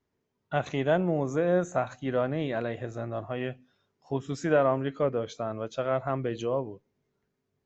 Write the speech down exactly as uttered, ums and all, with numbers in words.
اخیراً موضع سختگیرانه‌ای علیه زندانهای خصوصی در آمریکا داشتند و چقدر هم بجا بود.